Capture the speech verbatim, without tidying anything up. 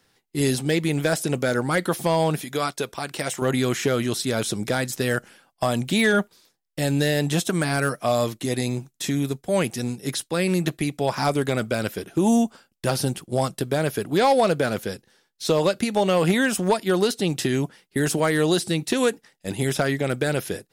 is maybe invest in a better microphone. If you go out to Podcast Rodeo Show, you'll see I have some guides there on gear. And then just a matter of getting to the point and explaining to people how they're going to benefit. Who doesn't want to benefit? We all want to benefit. So let people know, here's what you're listening to, here's why you're listening to it, and here's how you're going to benefit.